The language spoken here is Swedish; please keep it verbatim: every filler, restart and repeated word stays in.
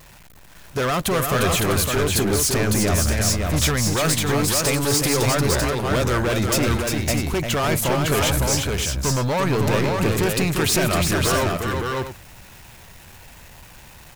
Their outdoor furniture is built to withstand the elements, featuring rust-proof stainless steel hardware, weather-ready teak, and quick-dry foam cushions. For Memorial Day, get fifteen percent off your Burrow